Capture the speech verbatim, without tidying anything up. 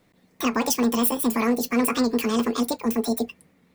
Therapeutisch von Interesse sind vor allem die spannungsabhängigen Kanäle von L-Tip und von T-Tip.